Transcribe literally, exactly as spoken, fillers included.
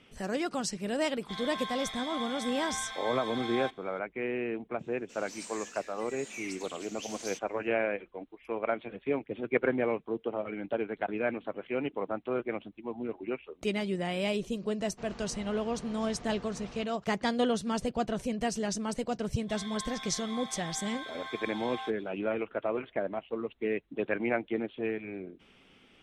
Cerroyo, consejero de Agricultura, ¿qué tal estamos? Buenos días. Hola, buenos días. Pues la verdad que un placer estar aquí con los catadores y, bueno, viendo cómo se desarrolla el concurso Gran Selección, que es el que premia los productos agroalimentarios de calidad en nuestra región y, por lo tanto, del que nos sentimos muy orgullosos. Tiene ayuda, ¿eh? Hay cincuenta expertos enólogos, no está el consejero catando los más de cuatrocientas, las más de cuatrocientas muestras, que son muchas, ¿eh? La verdad es que tenemos eh, la ayuda de los catadores, que además son los que determinan quién es el...